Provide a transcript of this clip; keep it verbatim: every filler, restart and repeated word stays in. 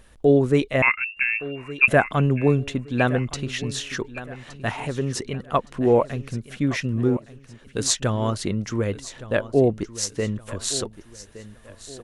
All the air, all the their unwonted lamentations shook, the heavens in uproar and confusion moved, the stars in dread their orbits then forsook.